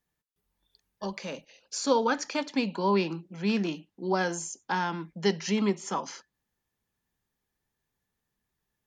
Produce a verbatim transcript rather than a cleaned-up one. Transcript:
Okay, so what kept me going really was um, the dream itself.